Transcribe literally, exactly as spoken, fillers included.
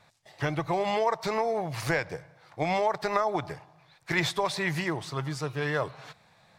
Pentru că un mort nu vede, un mort nu aude. Hristos e viu, slăvit să fie El.